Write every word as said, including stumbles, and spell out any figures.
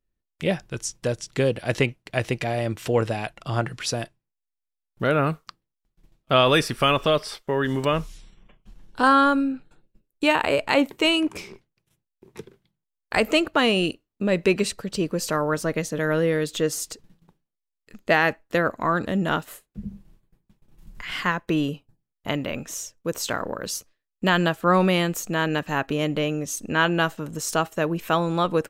Yeah, that's that's good. I think I think I am for that one hundred percent. Right on. Uh, Lacey, final thoughts before we move on? Um, yeah, I, I think I think my my biggest critique with Star Wars, like I said earlier, is just that there aren't enough happy endings with Star Wars. Not enough romance, not enough happy endings, not enough of the stuff that we fell in love with